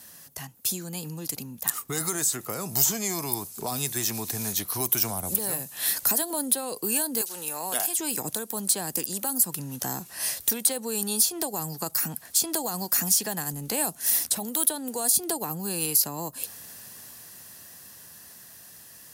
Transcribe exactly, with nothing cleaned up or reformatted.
비운의 인물들입니다. 왜 그랬을까요? 무슨 이유로 왕이 되지 못했는지 그것도 좀 알아보죠. 네, 가장 먼저 의연대군이요. 네. 태조의 여덟 번째 아들 이방석입니다. 둘째 부인인 신덕왕후가 강, 신덕왕후 강씨가 낳았는데요. 정도전과 신덕왕후에 의해서